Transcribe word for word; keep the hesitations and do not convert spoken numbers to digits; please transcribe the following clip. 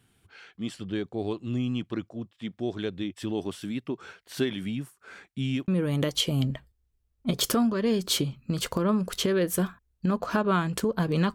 Місто, до якого нині прикуті погляди цілого світу, це Львів. І Miranda Chenda. Ekitongole eki nikikola mu kukyebeza n'okuha abantu abina